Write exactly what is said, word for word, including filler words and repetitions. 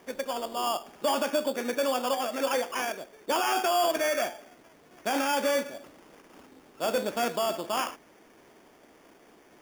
اتكلوا على الله، روحوا ذاكركم كلمتين ولا روحوا اعملوا اي حاجه، يلا انت هو من هنا. استنى هاجي انت. راجل ابن سيد باطو صح؟